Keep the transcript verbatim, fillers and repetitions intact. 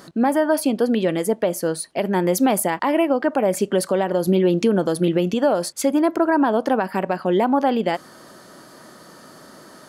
más de doscientos millones de pesos. Hernández Mesa agregó que para el ciclo escolar dos mil veintiuno dos mil veintidós se tiene programado trabajar bajo la modalidad